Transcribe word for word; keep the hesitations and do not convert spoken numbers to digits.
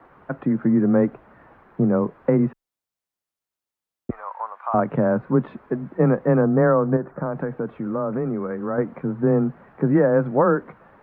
have to for you to make, you know, eighty, you know, on a podcast, which in a, in a narrow niche context that you love anyway, right? Because then, because yeah, it's work,